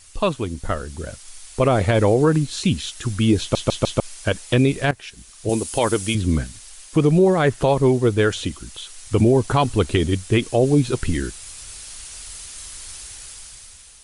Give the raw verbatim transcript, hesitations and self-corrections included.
puzzling paragraph, but I had already ceased to be astonished at any action on the part of these men, for the more I thought over their secrets, the more complicated they always appeared.